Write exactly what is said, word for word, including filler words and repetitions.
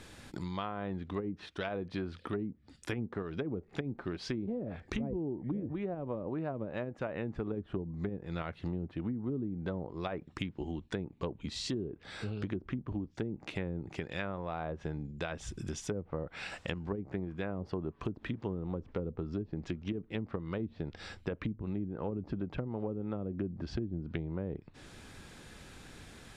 minds, great strategists, great thinkers. They were thinkers. See, yeah, people, right. we, yeah. we have a we have an anti-intellectual bent in our community. We really don't like people who think, but we should, mm-hmm. because people who think can can analyze and decipher and break things down, so that puts people in a much better position to give information that people need in order to determine whether or not a good decision is being made.